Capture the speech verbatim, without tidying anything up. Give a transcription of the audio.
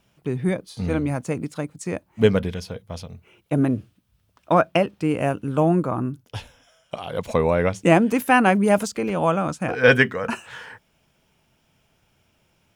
blevet hørt, mm. selvom jeg har talt i tre kvarter. Hvem var det, der sagde bare sådan? Jamen, og alt det er long gone. Ej, jeg prøver ikke også. Jamen, det er fair nok. Vi har forskellige roller også her. Ja, det er godt.